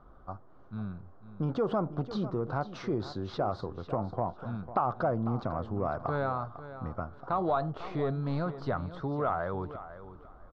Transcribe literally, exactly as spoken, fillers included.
嗯，你就算不记得他确实下手的状况，嗯，大概你也讲得出来吧？对啊，没办法，他完全没有讲出来，我觉得。